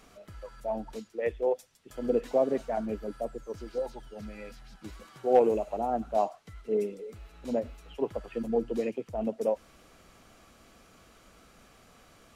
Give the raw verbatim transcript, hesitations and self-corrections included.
da un complesso, ci sono delle squadre che hanno esaltato il proprio gioco come il Sassuolo, l'Atalanta, e secondo me solo sta facendo molto bene quest'anno, però